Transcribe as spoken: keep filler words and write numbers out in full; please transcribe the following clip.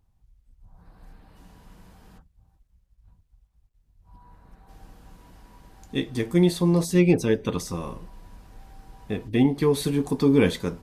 え、逆にそんな制限されたらさ、え、勉強することぐらいしか